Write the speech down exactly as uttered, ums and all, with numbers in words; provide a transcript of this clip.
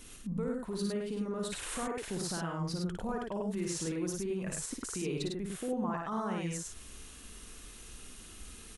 Burke was making the most frightful sounds and quite obviously was being asphyxiated before my eyes.